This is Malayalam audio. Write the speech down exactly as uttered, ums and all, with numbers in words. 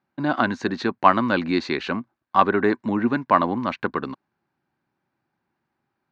അനുസരിച്ച് പണം നൽകിയ ശേഷം അവരുടെ മുഴുവൻ പണവും നഷ്ടപ്പെടുന്നു.